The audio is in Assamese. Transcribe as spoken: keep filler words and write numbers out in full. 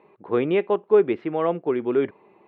ঘৈণীয়েকতকৈ বেছি মৰম কৰিবলৈ